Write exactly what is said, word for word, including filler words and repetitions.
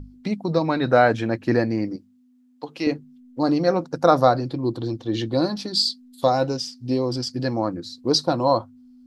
pico da humanidade naquele anime. Porque o anime é travado entre lutas entre gigantes, fadas, deuses e demônios. O Escanor